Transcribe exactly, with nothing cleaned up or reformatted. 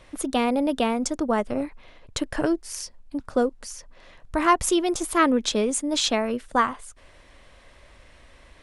again and again to the weather, to coats and cloaks, perhaps even to sandwiches in the sherry flask.